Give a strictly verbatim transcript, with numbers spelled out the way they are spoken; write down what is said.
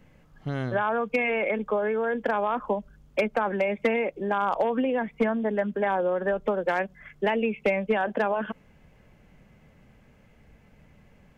hmm. dado que el Código del Trabajo establece la obligación del empleador de otorgar la licencia al trabajador